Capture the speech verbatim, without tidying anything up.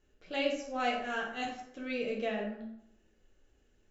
Place white at f three again.